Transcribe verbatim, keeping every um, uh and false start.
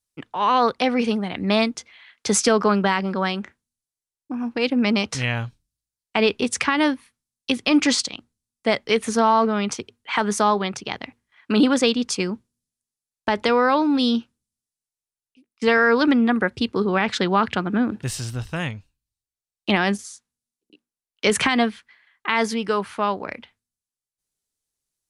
all everything that it meant to still going back and going, oh, wait a minute. Yeah. And it, it's kind of, it's interesting that it's all going to, how this all went together. I mean, he was eighty-two, but there were only, there are a limited number of people who actually walked on the moon. This is the thing. You know, it's, it's kind of, as we go forward,